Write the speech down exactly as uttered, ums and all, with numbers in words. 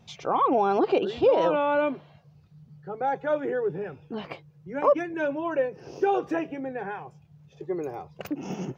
Strong one. Look at you. On him. Come back over here with him. Look. You ain't oh. getting no more than. Don't take him in the house. Stick him in the house.